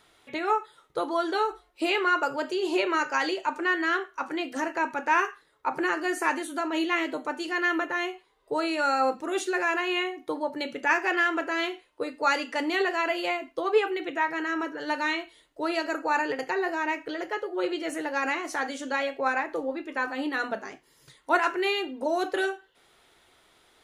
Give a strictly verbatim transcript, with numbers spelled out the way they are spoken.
हो तो बोल दो हे माँ भगवती, हे माँ काली, अपना नाम, अपने घर का पता, अपना, अगर शादीशुदा महिला है तो पति का नाम बताएं, कोई पुरुष लगा रहे हैं तो वो अपने पिता का नाम बताएं, कोई कुंवारी कन्या लगा रही है तो भी अपने पिता का नाम लगाएं, कोई अगर कुंवारा लड़का लगा रहा है, लड़का तो कोई भी जैसे लगा रहा है, शादीशुदा या कुंवारा है तो वो भी पिता का ही नाम बताएं, और अपने गोत्र